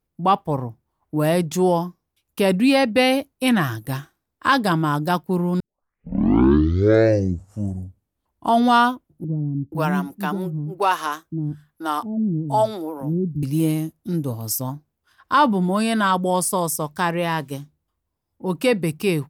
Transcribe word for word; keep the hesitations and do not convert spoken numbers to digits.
gbapụrụ wee jụọ, "Kedu ebe ị na-aga?" "Aga m agakwuru nna m kwuru." Ọnwa gwara m ka m gwa ha na ọ nwụrụ bilie ndụ ọzọ. Abụ m onye na-agba ọsọ ọsọ karịa gị. Oke bekee